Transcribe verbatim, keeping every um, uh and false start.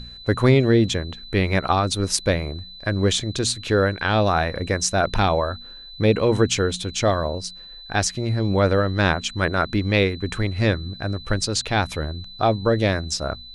The Queen Regent, being at odds with Spain and wishing to secure an ally against that power, made overtures to Charles, asking him whether a match might not be made between him and the Princess Catherine of Braganza.